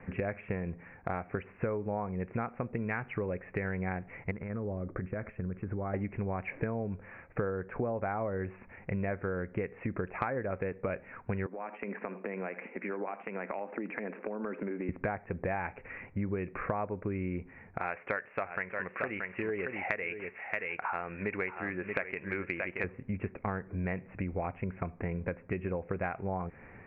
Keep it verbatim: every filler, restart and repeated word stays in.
projection uh, for so long, and it's not something natural like staring at an analog projection, which is why you can watch film for twelve hours and never get super tired of it. But when you're watching something like, if you're watching like all three Transformers movies back to back, you would probably uh, start suffering uh, start from a pretty serious pretty headache, serious headache um, midway through um, the midway second through movie the second. because you just aren't meant to be watching something that's digital for that long.